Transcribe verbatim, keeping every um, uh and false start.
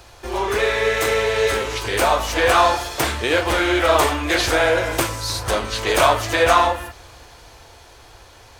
Steht auf, steht auf, ihr Brüder und ihr Schwestern, steht auf, steht auf.